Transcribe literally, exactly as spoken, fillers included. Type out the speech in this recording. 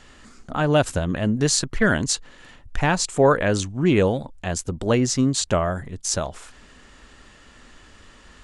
I left them, and this appearance passed for as real as the blazing star itself.